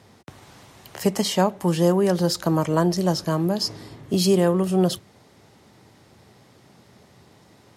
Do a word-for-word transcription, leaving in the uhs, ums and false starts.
Fet això, poseu-hi els escamarlans i les gambes i gireu-los unes